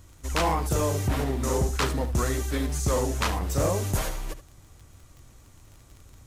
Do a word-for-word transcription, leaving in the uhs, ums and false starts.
Pronto, you won't know, cause my brain thinks so. Pronto.